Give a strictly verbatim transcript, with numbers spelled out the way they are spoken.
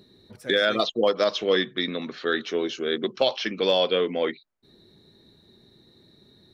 Yeah, that's why that's why he'd be number three choice, really. But Poch and Gallardo are my